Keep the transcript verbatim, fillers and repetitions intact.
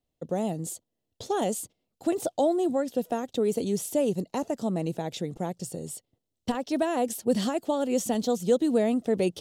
brands. Plus, Quince only works with factories that use safe and ethical manufacturing practices. Pack your bags with high-quality essentials you'll be wearing for vacation